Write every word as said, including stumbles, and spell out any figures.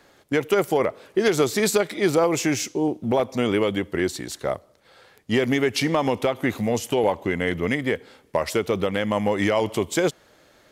Jer to je fora. Ideš za Sisak i završiš u Blatnoj livadi prije Siska. Jer mi već imamo takvih mostova koji ne idu nigdje, pa šteta da nemamo i autocestu.